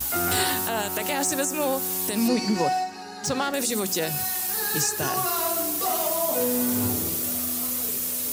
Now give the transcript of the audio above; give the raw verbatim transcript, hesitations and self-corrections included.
Tak já si vezmu ten můj úvod. Co máme v životě jisté?